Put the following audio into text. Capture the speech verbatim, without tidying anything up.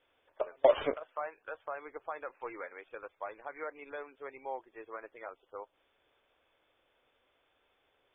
That's fine. That's fine. We can find out for you anyway, so that's fine. Have you had any loans or any mortgages or anything else at all?